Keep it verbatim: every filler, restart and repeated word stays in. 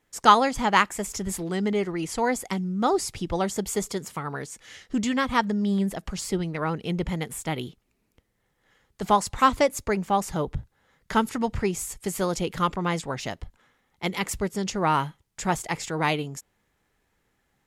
Scholars have access to this limited resource, and most people are subsistence farmers who do not have the means of pursuing their own independent study. The false prophets bring false hope. Comfortable priests facilitate compromised worship, and experts in Torah trust extra writings.